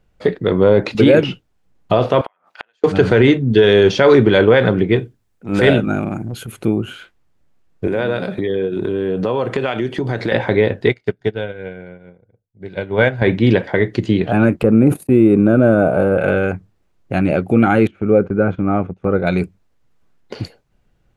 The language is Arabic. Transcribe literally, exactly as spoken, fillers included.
فكرة بقى بجد. كتير. اه طبعا. شفت لا فريد آه، شوقي بالالوان قبل كده. لا فيلم. انا ما شفتوش. لا لا آه، دور كده على اليوتيوب هتلاقي حاجات، اكتب كده آه، بالالوان هيجيلك حاجات كتير. انا كان نفسي ان انا آه، آه، يعني اكون عايش في الوقت ده عشان اعرف اتفرج عليه.